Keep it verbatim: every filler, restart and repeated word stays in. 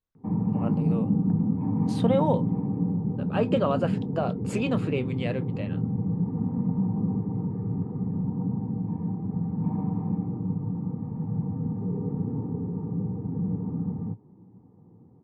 分かんだけど、それを相手が技振った次のフレームにやるみたいな。